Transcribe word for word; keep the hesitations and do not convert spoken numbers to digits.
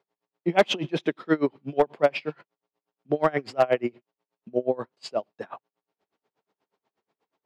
you actually just accrue more pressure, more anxiety, more self-doubt.